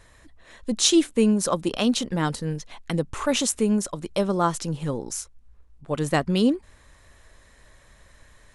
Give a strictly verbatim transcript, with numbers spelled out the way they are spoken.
the chief things of the ancient mountains and the precious things of the everlasting hills. What does that mean?